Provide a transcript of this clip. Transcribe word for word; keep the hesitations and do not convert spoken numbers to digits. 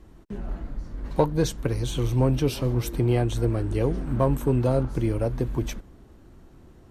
Poc després els monjos agustinians de Manlleu van fundar el priorat de Puigverd.